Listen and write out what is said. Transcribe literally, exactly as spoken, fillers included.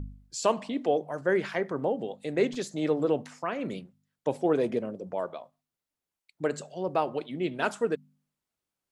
some people are very hypermobile and they just need a little priming before they get under the barbell. But it's all about what you need. And that's where the